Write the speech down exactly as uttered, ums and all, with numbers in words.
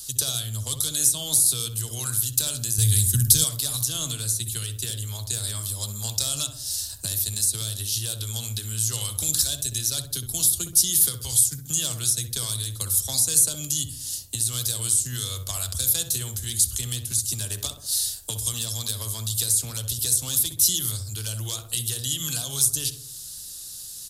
C'est à une reconnaissance du rôle vital des agriculteurs, gardiens de la sécurité alimentaire et environnementale. La F N S E A et les J A demandent des mesures concrètes et des actes constructifs pour soutenir le secteur agricole français. Samedi, ils ont été reçus par la préfète et ont pu exprimer tout ce qui n'allait pas. Au premier rang des revendications, l'application effective de la loi Egalim, la hausse des